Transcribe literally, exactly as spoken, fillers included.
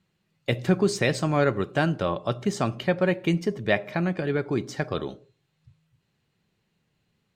ଏଥକୁ ସେ ସମୟର ବୃତ୍ତାନ୍ତ ଅତି ସଂକ୍ଷେପରେ କିଞ୍ଚିତ୍ ବ୍ୟାଖ୍ୟାନ କରିବାକୁ ଇଚ୍ଛା କରୁଁ ।